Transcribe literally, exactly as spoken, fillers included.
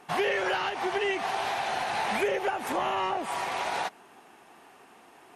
Vive la République! Vive la France!